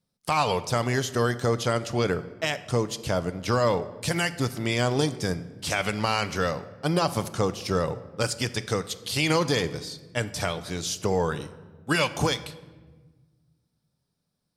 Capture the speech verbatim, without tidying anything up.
Follow Tell Me Your Story Coach on Twitter, at Coach Kevin Dro. Connect with me on LinkedIn, Kevin Mondro. Enough of Coach Dro. Let's get to Coach Keno Davis and tell his story. Real quick.